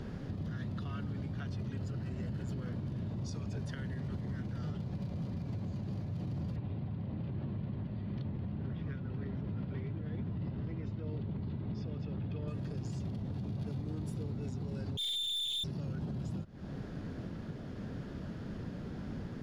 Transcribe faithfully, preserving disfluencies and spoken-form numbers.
I can't really catch a glimpse of it yet because we're sort of turning, looking at the looking at the wings of the plane, right? I think it's still sort of dawn because the moon's still visible and